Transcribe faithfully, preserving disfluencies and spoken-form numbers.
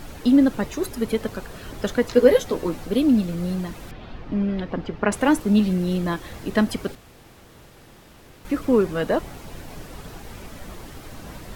именно почувствовать это как... Потому что когда тебе говорят, что ой, время нелинейно, там типа пространство нелинейно, и там типа пихуемое, да?